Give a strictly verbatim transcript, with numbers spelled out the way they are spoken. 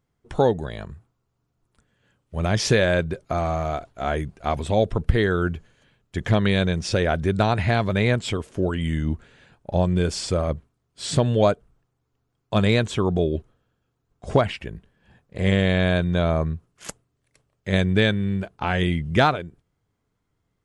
program, when I said uh, I I was all prepared to come in and say I did not have an answer for you on this uh, somewhat unanswerable question, and um, and then I got an